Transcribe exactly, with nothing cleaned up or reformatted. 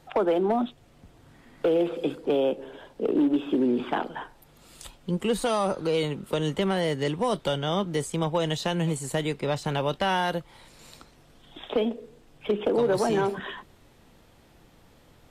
podemos es este invisibilizarla. Incluso eh, con el tema de, del voto, ¿no? Decimos, bueno, ya no es necesario que vayan a votar. Sí, sí, seguro. Bueno,